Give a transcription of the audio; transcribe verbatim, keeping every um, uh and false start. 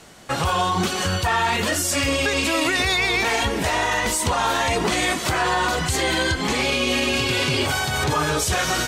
Home by the sea. Victory! And that's why we're proud to be one oh seven